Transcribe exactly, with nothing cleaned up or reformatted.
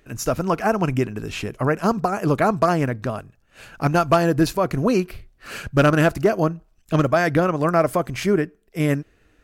and stuff. And look, I don't want to get into this shit. All right. I'm buying, look, I'm buying a gun. I'm not buying it this fucking week, but I'm going to have to get one. I'm going to buy a gun. I'm going to learn how to fucking shoot it. And